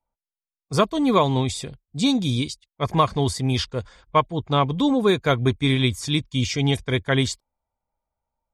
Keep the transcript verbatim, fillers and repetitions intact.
«Зато не волнуйся, деньги есть», — отмахнулся Мишка, попутно обдумывая, как бы перелить в слитки еще некоторое количество